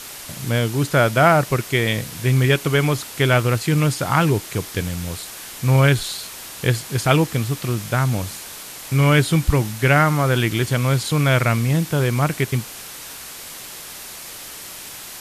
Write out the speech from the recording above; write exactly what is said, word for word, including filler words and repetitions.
Me gusta dar porque de inmediato vemos que la adoración no es algo que obtenemos, no es, es, es algo que nosotros damos, no es un programa de la iglesia, no es una herramienta de marketing.